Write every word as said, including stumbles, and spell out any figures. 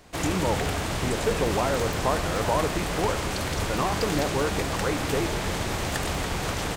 T-Mobile, the official wireless partner of Odyssey Sports. An awesome network and great savings.